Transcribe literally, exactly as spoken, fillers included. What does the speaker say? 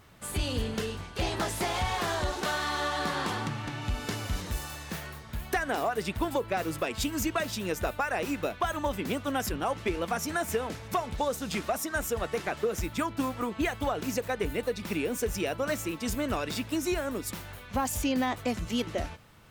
Cine, quem você ama. Tá na hora de convocar os baixinhos e baixinhas da Paraíba para o Movimento Nacional pela Vacinação. Vá a um posto de vacinação até quatorze de outubro e atualize a caderneta de crianças e adolescentes menores de quinze anos. Vacina é vida.